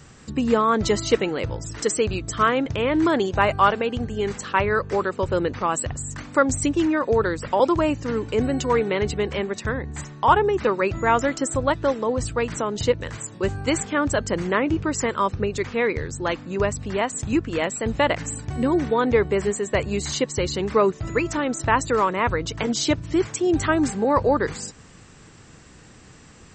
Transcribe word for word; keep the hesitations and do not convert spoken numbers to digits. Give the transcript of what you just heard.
beyond just shipping labels to save you time and money by automating the entire order fulfillment process. From syncing your orders all the way through inventory management and returns. Automate the rate browser to select the lowest rates on shipments, with discounts up to ninety percent off major carriers like U S P S, U P S, and FedEx. No wonder businesses that use ShipStation grow three times faster on average and ship fifteen times more orders.